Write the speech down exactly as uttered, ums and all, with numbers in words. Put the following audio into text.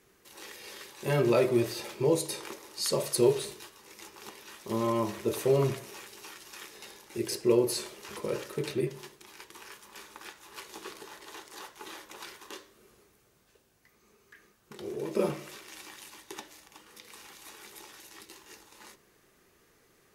And like with most soft soaps, uh, the foam explodes quite quickly. Water.